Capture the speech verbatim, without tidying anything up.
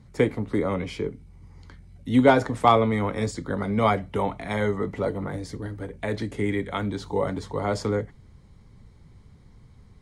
take complete ownership. You guys can follow me on Instagram. I know I don't ever plug on my Instagram, but educated underscore underscore hustler.